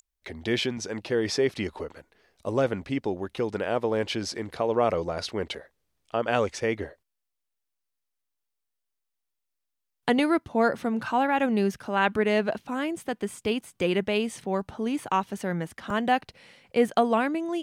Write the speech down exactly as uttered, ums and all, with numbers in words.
Conditions and carry safety equipment. Eleven people were killed in avalanches in Colorado last winter. I'm Alex Hager. A new report from Colorado News Collaborative finds that the state's database for police officer misconduct is alarmingly